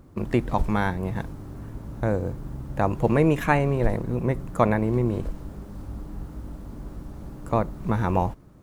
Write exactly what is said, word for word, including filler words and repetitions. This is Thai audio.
ติดออกมาอย่างเงี้ยฮะเออแต่ผมไม่มีไข้ไม่มีอะไรไม่ก่อนหน้านี้ไม่มีก็มาหาหมอ